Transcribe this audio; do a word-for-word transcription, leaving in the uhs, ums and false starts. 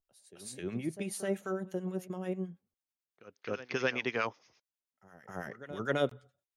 assume you'd be safer than with mine. Good, good, because I need to go. All right, all right. We're gonna, we're gonna